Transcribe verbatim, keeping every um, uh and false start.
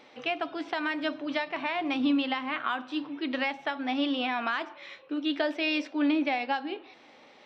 के तो कुछ सामान जो पूजा का है नहीं मिला है और चीकू की ड्रेस सब नहीं लिए हम आज, क्योंकि कल से स्कूल नहीं जाएगा अभी।